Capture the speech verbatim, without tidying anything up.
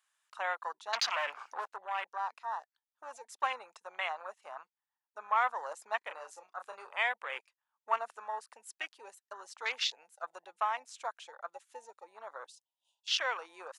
clerical gentleman with the wide black hat, who was explaining to the man with him the marvelous mechanism of the new air brake, one of the most conspicuous illustrations of the divine structure of the physical universe. Surely you have